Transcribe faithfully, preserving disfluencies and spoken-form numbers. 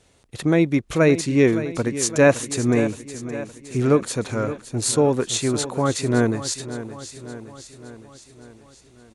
It may be play to you, but it's death to me. He looked at her and saw that she was quite in earnest.